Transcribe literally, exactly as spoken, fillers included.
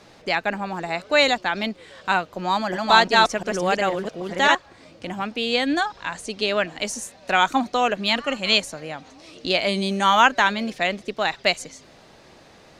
De acá nos vamos a las escuelas, también acomodamos los patios, ciertos lugares de la facultad que nos van pidiendo, así que bueno, eso es, trabajamos todos los miércoles en eso, digamos, y en innovar también diferentes tipos de especies.